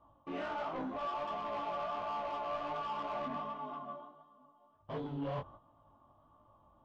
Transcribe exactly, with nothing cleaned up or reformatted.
Ya Allah, Allah.